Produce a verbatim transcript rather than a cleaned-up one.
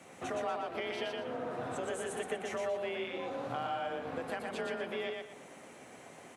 Control application. So this is to control the, uh, the temperature in the vehicle.